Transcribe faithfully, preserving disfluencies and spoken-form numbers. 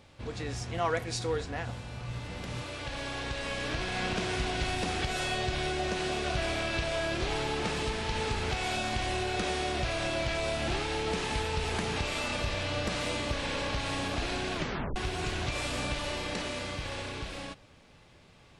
which is in our record stores now.